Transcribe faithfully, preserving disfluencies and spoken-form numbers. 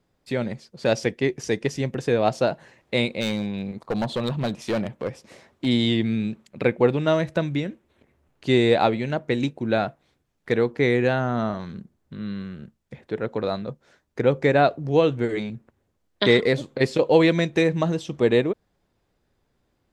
maldiciones. O sea, sé que, sé que siempre se basa en, en cómo son las maldiciones, pues. Y mm, recuerdo una vez también que había una película, creo que era, mm, estoy recordando, creo que era Wolverine, que Ajá. es, eso obviamente es más de superhéroes